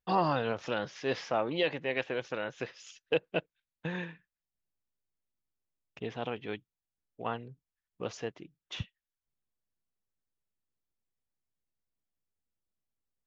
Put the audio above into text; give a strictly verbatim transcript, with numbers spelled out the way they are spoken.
Ah, el francés, sabía que tenía que ser el francés. Que desarrolló Juan Bosetich.